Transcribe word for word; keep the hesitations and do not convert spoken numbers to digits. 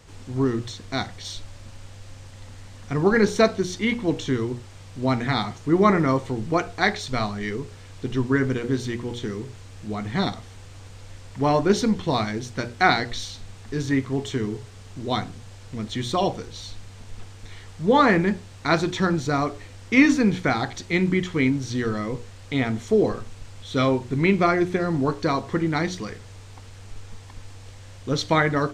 root x. And we're going to set this equal to one half. We want to know for what x value the derivative is equal to one half. Well, this implies that x is equal to one once you solve this. one, as it turns out, is in fact in between zero and four. So the mean value theorem worked out pretty nicely. Let's find our